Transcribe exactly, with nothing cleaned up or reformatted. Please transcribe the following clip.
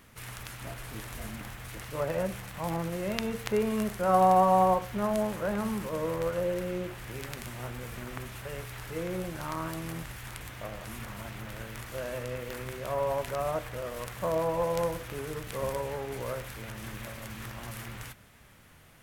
Go ahead. On the eighteenth of November, eighteen sixty-nine, on Mother's Day, all got the call to go working.